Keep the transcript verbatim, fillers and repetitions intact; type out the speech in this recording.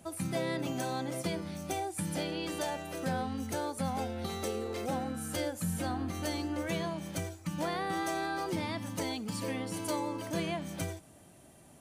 Standing on his feet, his days up from cause all he wants is something real. When everything is crystal clear.